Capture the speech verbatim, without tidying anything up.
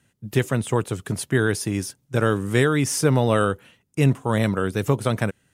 different sorts of conspiracies that are very similar in parameters. They focus on kind of